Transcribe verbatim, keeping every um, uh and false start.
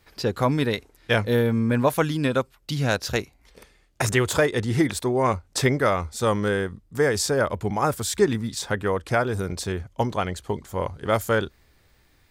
til at komme i dag. Ja. Øh, men hvorfor lige netop de her tre? Altså, det er jo tre af de helt store tænkere, som øh, hver især og på meget forskellig vis har gjort kærligheden til omdrejningspunkt for i hvert fald